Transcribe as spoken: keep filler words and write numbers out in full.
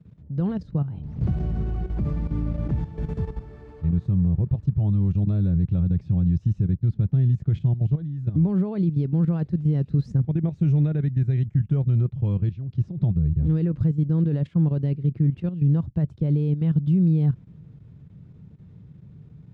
dans la soirée. Et nous sommes repartis pour un nouveau journal avec la rédaction Radio six et avec nous ce matin Élise Cochin. Bonjour Élise. Bonjour Olivier, bonjour à toutes et à tous. On démarre ce journal avec des agriculteurs de notre région qui sont en deuil. Oui, le président de la Chambre d'agriculture du Nord-Pas-de-Calais, maire d'Humières,